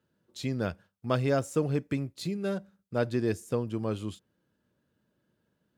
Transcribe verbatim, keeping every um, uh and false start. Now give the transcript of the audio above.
Tina, uma reação repentina na direção de uma justiça